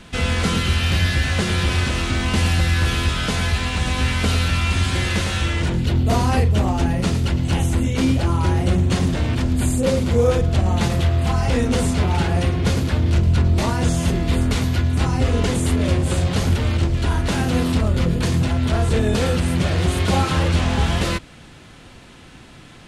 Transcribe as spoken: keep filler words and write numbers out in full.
Bye bye, S D I. Say goodbye, high in the sky. My streets, high in the space. I'm at a corner in my president's face. Bye bye.